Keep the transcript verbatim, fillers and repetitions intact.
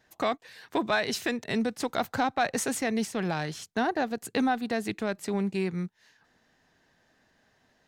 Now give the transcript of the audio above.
Wobei ich finde, in Bezug auf Körper ist es ja nicht so leicht. Ne? Da wird es immer wieder Situationen geben,